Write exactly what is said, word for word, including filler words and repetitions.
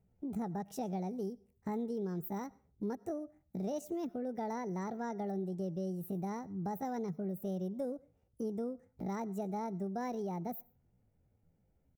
the ಭಕ್ಷ್ಯಗಳಲ್ಲಿ ಹಂದಿ ಮಾಂಸ ಮತ್ತು ರೇಷ್ಮೆ ಹುಳುಗಳ ಲಾರ್ವಾಗಳೊಂದಿಗೆ ಬೇಯಿಸಿದ ಬಸವನ ಹುಳು ಸೇರಿದ್ದು ಇದು ರಾಜ್ಯದ ದುಬಾರಿಯಾದ